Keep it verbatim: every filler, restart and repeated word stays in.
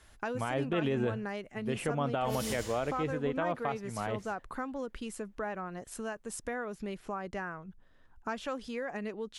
Mas beleza, deixa eu mandar uma aqui agora, que esse daí tava fácil demais. Crumble a piece of bread on it so that the sparrows may fly down. I shall hear and it will